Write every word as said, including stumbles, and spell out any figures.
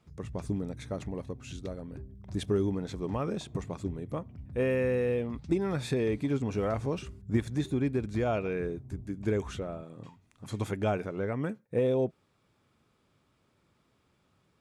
Προσπαθούμε να ξεχάσουμε όλα αυτά που συζητάγαμε τις προηγούμενες εβδομάδες. Προσπαθούμε, είπα. Ε, είναι ένας ε, κύριος δημοσιογράφος, διευθυντής του Reader.gr, ε, την, την τρέχουσα, αυτό το φεγγάρι θα λέγαμε. Ε, ο